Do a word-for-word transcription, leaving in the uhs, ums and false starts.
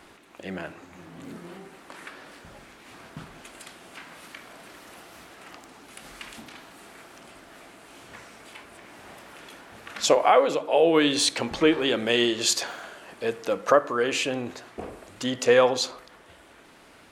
Amen. So I was always completely amazed at the preparation details